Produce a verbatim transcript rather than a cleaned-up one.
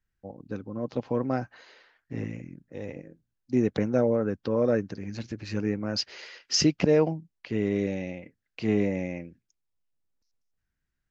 o de alguna u otra forma eh, eh, y depende ahora de toda la inteligencia artificial y demás. Sí creo que, que